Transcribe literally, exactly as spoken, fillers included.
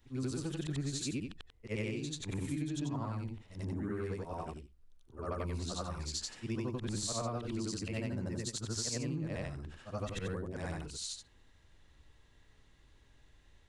sleep, dazed, confused in mind, and weary body. Rubbing his eyes, he looked with saw he was again in the midst of the skinning band of Jared Bands.